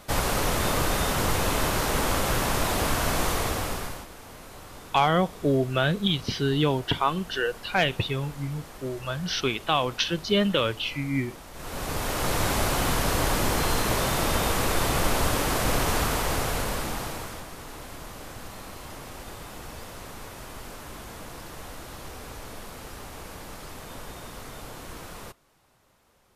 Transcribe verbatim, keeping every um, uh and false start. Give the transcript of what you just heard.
而虎门一词又常指太平与虎门水道之间的区域。